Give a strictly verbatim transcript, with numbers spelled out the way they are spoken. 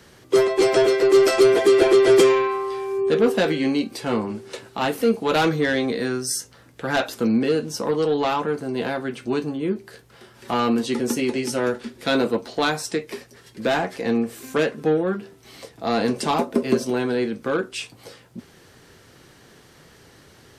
They both have a unique tone. I think what I'm hearing is perhaps the mids are a little louder than the average wooden uke. Um, as you can see, these are kind of a plastic back and fretboard, uh, and top is laminated birch.